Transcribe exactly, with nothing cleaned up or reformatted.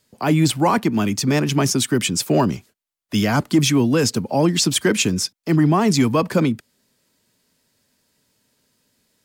I use Rocket Money to manage my subscriptions for me. The app gives you a list of all your subscriptions and reminds you of upcoming